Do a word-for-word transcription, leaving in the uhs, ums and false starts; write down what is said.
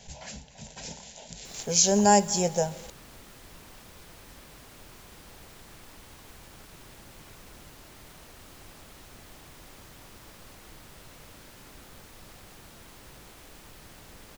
Жена деда.